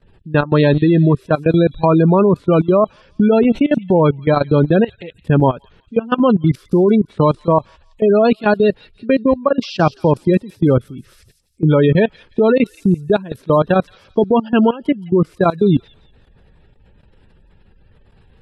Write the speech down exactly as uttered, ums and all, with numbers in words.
نماینده مستقل پارلمان استرالیا لایحه بازگرداندن اعتماد یا همان ریستورینگ تراست را ارائه کرده که به دنبال شفافیت سیاسی است. این لایحه دارای سیزده اصلاحات است و با حمایت گسترده‌ای